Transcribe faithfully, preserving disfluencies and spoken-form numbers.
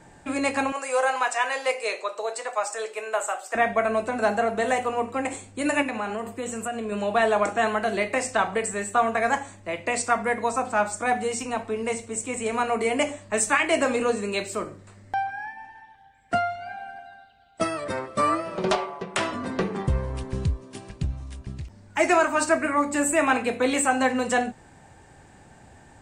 వినే కన్నా ముందు ఎవరైనా మా ఛానల్లోకి కొత్తగా వచ్చిన ఫస్ట్ కింద సబ్స్క్రైబ్ బటన్ వస్తుంది, దాని తర్వాత బెల్ ఐకాన్ కొట్టుకోండి. ఎందుకంటే మా నోటిఫికేషన్స్ అన్ని మీ మొబైల్లో పడతాయి అనమాట. లేటెస్ట్ అప్డేట్స్ తెస్తా ఉంటాయి కదా. లేటెస్ట్ అప్డేట్ కోసం సబ్స్క్రైబ్ చేసి ఇంకా పిండేసి పిసికేసి ఏమన్నా నోట్ చేయండి. అది స్టార్ట్ చేద్దాం ఈ రోజు ఇంక ఎపిసోడ్. అయితే మరి ఫస్ట్ అప్డేట్ వచ్చేస్తే మనకి పెళ్లి సందడి నుంచి